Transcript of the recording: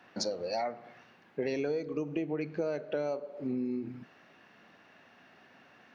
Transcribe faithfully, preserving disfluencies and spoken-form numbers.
যাবে। আর railway group D পরীক্ষা একটা